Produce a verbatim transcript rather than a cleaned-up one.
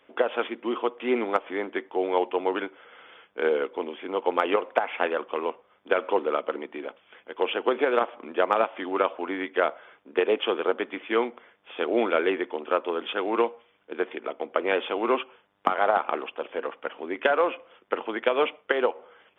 casa si tu hijo tiene un accidente con un automóvil eh, conduciendo con mayor tasa de alcohol, de alcohol de la permitida. En consecuencia de la llamada figura jurídica derecho de repetición, según la ley de contrato del seguro, es decir, la compañía de seguros pagará a los terceros perjudicados, perjudicados, pero